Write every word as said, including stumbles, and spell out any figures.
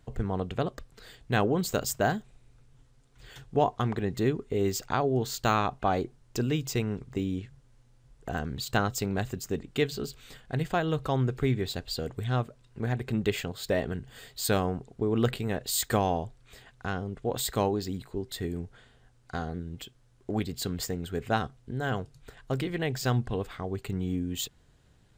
up in Mono Develop. Now once that's there, what I'm going to do is I will start by deleting the um, starting methods that it gives us. And if I look on the previous episode, we have we had a conditional statement. So we were looking at score and what score was equal to, and we did some things with that. Now I'll give you an example of how we can use